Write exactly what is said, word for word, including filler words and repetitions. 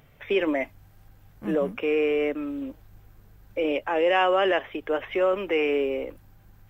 firme, uh-huh. lo que eh, agrava la situación de,